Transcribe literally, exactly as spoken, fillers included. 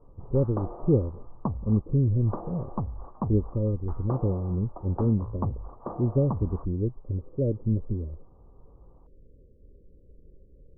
brother was killed, and the king himself, who had followed with another army and joined the fight, was also defeated and fled from the field.